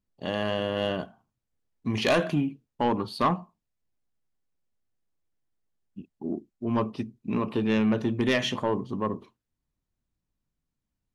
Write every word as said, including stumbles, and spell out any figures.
آه مش أكل خالص صح؟ و- وما بتت... ما, بتت... ما تتبلعش خالص برضه.